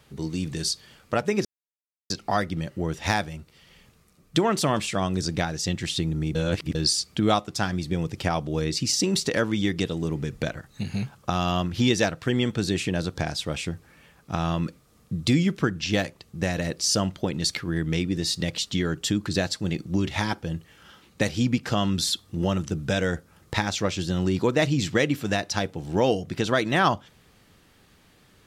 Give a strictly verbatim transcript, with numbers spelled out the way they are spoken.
believe this, but I think it's an argument worth having. Dorrance Armstrong is a guy that's interesting to me uh, because throughout the time he's been with the Cowboys, he seems to every year get a little bit better. Mm-hmm. Um, he is at a premium position as a pass rusher. Um, do you project that at some point in his career, maybe this next year or two, because that's when it would happen, that he becomes one of the better pass rushers in the league, or that he's ready for that type of role? Because right now,